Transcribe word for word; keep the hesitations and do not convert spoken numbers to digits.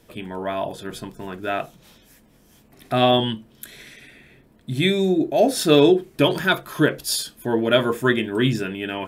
Morales or something like that. Um, you also don't have crypts for whatever friggin' reason, you know.